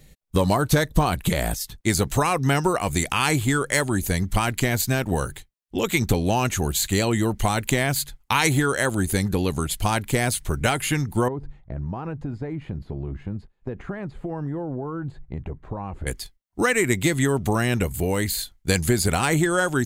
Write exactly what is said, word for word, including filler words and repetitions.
The MarTech Podcast is a proud member of the I Hear Everything Podcast Network. Looking to launch or scale your podcast? I Hear Everything delivers podcast production, growth, and monetization solutions that transform your words into profit. Ready to give your brand a voice? Then visit I Hear Everything.